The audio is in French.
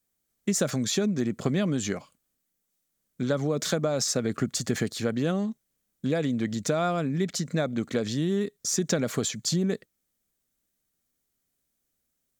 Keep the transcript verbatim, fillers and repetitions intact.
Et ça fonctionne dès les premières mesures. La voix très basse avec le petit effet qui va bien, la ligne de guitare, les petites nappes de clavier, c'est à la fois subtil